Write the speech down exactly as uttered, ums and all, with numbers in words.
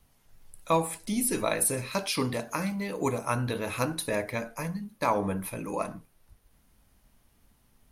Auf diese Weise hat schon der eine oder andere Handwerker einen Daumen verloren.